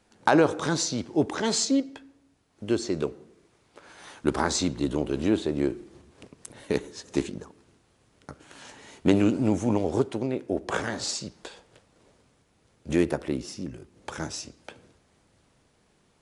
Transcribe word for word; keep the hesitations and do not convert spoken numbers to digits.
à leur principe, au principe de ces dons. Le principe des dons de Dieu, c'est Dieu. C'est évident. Mais nous, nous voulons retourner au principe. Dieu est appelé ici le principe.